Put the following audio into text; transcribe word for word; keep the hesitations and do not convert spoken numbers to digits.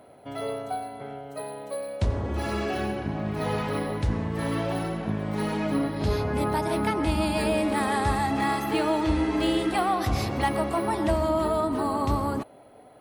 Como el lomo.